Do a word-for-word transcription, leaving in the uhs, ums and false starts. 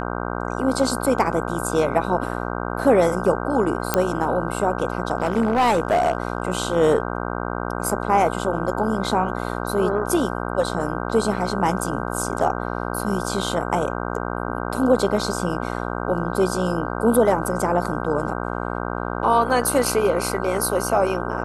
因为这是最大的地接，然后客人有顾虑，所以呢我们需要给他找到另外的就是 supplier， 就是我们的供应商，所以这个过程最近还是蛮紧急的。所以其实哎，通过这个事情我们最近工作量增加了很多呢。哦，那确实也是连锁效应啊。